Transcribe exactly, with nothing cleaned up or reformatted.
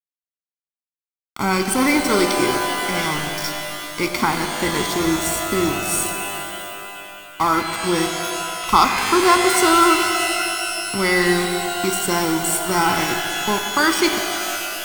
Because uh, I think it's really cute, and it kind of finishes his arc with Puck for the episode, where he says that, well, first he